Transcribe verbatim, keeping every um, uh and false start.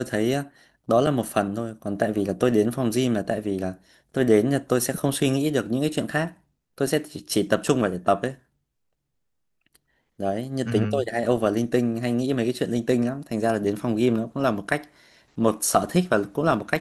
tôi thấy á, đó là một phần thôi, còn tại vì là tôi đến phòng gym là tại vì là tôi đến là tôi sẽ không suy nghĩ được những cái chuyện khác, tôi sẽ chỉ, chỉ tập trung vào để tập ấy. Đấy, như tính tôi thì hay overthinking, hay nghĩ mấy cái chuyện linh tinh lắm, thành ra là đến phòng gym nó cũng là một cách, một sở thích và cũng là một cách